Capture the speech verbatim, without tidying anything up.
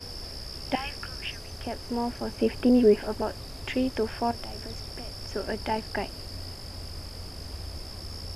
Dive crew should be kept more for safety with about three to four divers paired to a dive guide.